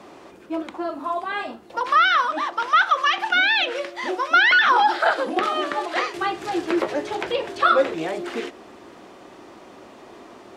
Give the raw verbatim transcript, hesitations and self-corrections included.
nhầm thơm hô bay bằng mau bằng mau không bay không bay bằng mau mau không bay bay chụp đi chụp mấy cái anh